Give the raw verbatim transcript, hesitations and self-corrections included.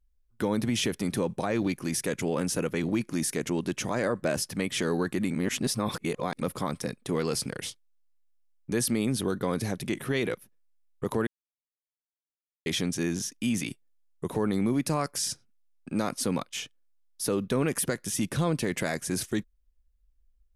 going to be shifting to a bi-weekly schedule instead of a weekly schedule to try our best to make sure we're getting meer of content to our listeners. This means we're going to have to get creative. Recording is easy. Recording movie talks, not so much. So don't expect to see commentary tracks as frequently